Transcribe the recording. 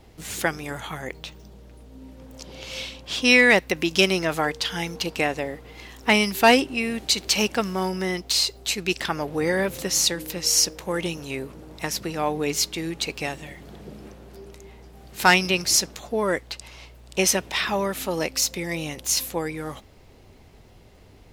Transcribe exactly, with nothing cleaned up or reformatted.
from your heart. Here at the beginning of our time together, I invite you to take a moment to become aware of the surface supporting you, as we always do together. Finding support is a powerful experience for your